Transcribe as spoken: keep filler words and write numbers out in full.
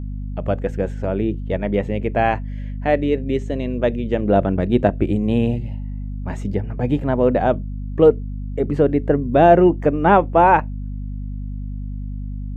podcast gak sekali, karena biasanya kita hadir di Senin pagi jam delapan pagi, tapi ini masih jam enam pagi. Kenapa udah upload episode terbaru? Kenapa?